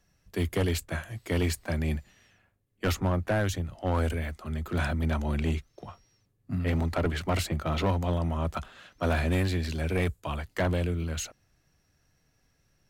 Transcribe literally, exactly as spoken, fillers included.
kelistä, kelistä, niin jos mä oon täysin oireeton, niin kyllähän minä voin liikkua. Mm. Ei mun tarvitsisi varsinkaan sohvalla maata. Mä lähden ensin sille reippaalle kävelylle, jossa